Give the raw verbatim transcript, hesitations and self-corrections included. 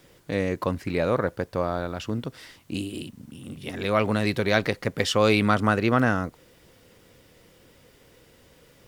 eh, conciliador respecto al asunto. Y, y ya leo alguna editorial que es que P S O E y Más Madrid van a